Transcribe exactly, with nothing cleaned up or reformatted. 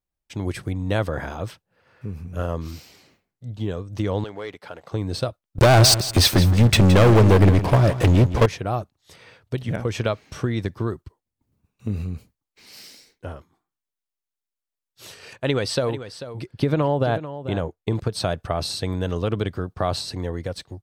which we never have. Mm-hmm. Um, you know, the only way to kind of clean this up best is for you to know when they're going to be quiet, and you push it up, but you yeah. push it up pre the group. Mm-hmm. Um, anyway, so, anyway, so g- given all that, given all that, you know, input side processing, and then a little bit of group processing there, we got some